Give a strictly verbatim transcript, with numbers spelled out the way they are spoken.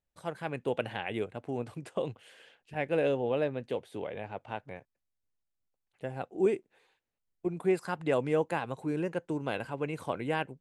ค่อนข้างเป็นตัวปัญหาอยู่ถ้าพูดตรงๆใช่ก็เลยเออผมว่าเลยมันจบสวยนะครับภาคเนี้ยใช่ครับอุ๊ยคุณคริสครับเดี๋ยวมีโอกาสมาคุยเรื่องการ์ตูนใหม่นะครับวันนี้ขออนุญาต